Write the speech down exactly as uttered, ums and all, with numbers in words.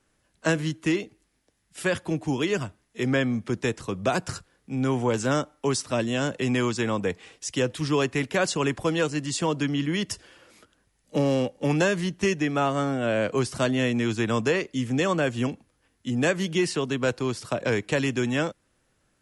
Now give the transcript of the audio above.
inviter, faire concourir et même peut-être battre nos voisins australiens et néo-zélandais. Ce qui a toujours été le cas sur les premières éditions en deux mille huit. On, on invitait des marins euh, australiens et néo-zélandais, ils venaient en avion, ils naviguaient sur des bateaux austra- euh, calédoniens.